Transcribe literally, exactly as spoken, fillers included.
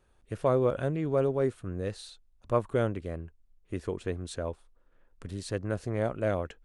If I were only well away from this, above ground again, he thought to himself, but he said nothing out loud.